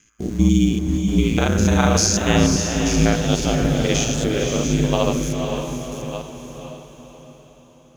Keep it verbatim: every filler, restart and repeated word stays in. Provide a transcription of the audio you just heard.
We have house and have permission to love.